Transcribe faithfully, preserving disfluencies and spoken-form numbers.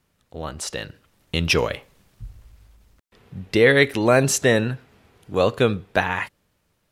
Lunston. Enjoy. Derek Lunston, welcome back.